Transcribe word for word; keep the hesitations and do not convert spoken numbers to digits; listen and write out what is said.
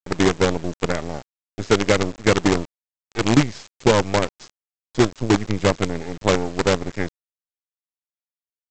to be available for that long. Instead, you got to got to be a, at least twelve months to, to where you can jump in and, and play with whatever the case.